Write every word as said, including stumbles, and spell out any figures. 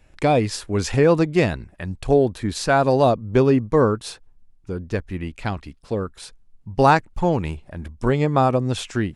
Geis was hailed again and told to saddle up Billy Burt's, the deputy county clerk's, black pony and bring him out on the street.